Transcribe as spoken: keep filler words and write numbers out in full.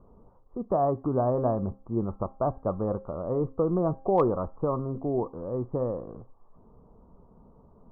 sitä ei kyllä eläimet kiinnosta pätkän verkkaa. Ei toi meidän koira, se on niinku, ei se,